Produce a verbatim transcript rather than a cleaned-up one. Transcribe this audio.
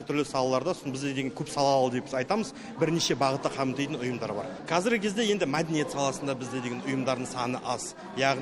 Түрлі салаларда бізде деген көп салалы деп айтамыз, бірнеше бағытты қамтитын ұйымдар бар. Қазіргі кезде енді мәдениет саласында бізде деген ұйымдардың саны аз. Яғни